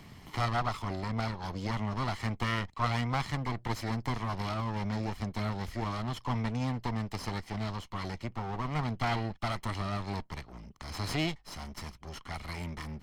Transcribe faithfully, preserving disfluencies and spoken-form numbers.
bajo el lema "El gobierno de la gente", con la imagen del presidente rodeado de medio centenar de ciudadanos convenientemente seleccionados por el equipo gubernamental para trasladarle preguntas. Así, Sánchez busca reinventar